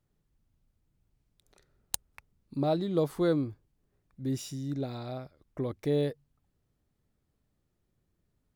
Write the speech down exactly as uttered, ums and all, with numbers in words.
Mali lɔfuɛ́m besi la klɔkɛ́.